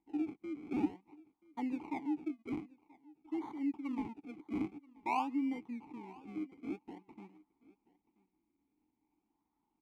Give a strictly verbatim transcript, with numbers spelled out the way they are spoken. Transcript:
And the sentences push into the message more than they can see in the paper.